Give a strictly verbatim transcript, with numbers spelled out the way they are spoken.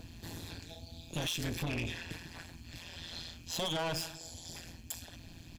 That should be plenty. So guys,